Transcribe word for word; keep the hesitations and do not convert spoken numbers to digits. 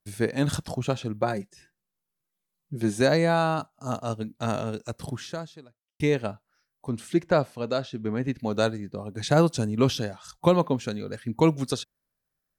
ואין לך תחושה של בית. וזה היה התחושה של הקרע, קונפליקט ההפרדה שבאמת התמודדתי איתו, הרגשה הזאת שאני לא שייך, כל מקום שאני הולך, עם כל קבוצה ש...